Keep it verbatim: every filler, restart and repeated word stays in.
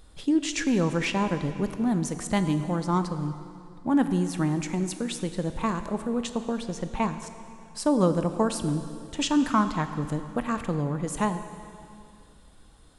A huge tree overshadowed it with limbs extending horizontally. One of these ran transversely to the path over which the horses had passed, so low that a horseman, to shun contact with it, would have to lower his head.